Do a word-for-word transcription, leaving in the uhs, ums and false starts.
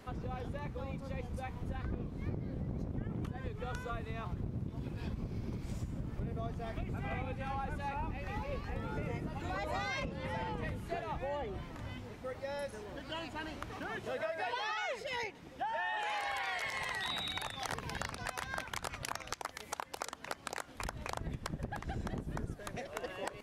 Guys, Zach, we need to chase back and tackle. Maybe go offside now. Put it on, Zach. Have a go, Isaac. Any hit, any hit. Isaac! Set up. Look for it, yes. Keep going, Sonny. Shoot! Go, go, go! Shoot! Yeah!